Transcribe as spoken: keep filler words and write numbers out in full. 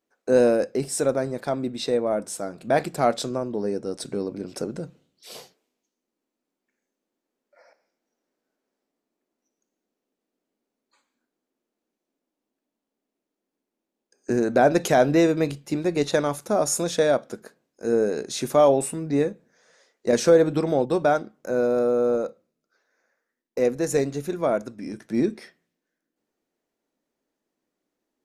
Ee, ekstradan yakan bir bir şey vardı sanki. Belki tarçından dolayı da hatırlıyor olabilirim tabii de. Ee, ben de kendi evime gittiğimde geçen hafta aslında şey yaptık. Ee, şifa olsun diye. Ya şöyle bir durum oldu. Ben ee, evde zencefil vardı büyük büyük.